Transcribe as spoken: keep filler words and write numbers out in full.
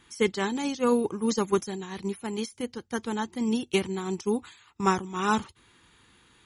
Sedrana ireo loza voajanahary ny fanesy tato anatin'ny herinandro maromaro.